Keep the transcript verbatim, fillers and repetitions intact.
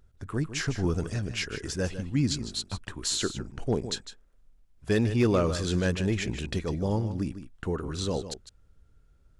The great trouble with an amateur is that he reasons up to a certain point. Then he allows his imagination to take a long leap toward a result.